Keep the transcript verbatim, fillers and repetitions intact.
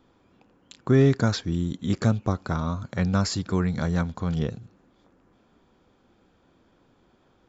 Kuih Kaswi Ikan Bakar and Nasi Goreng Ayam Kunyit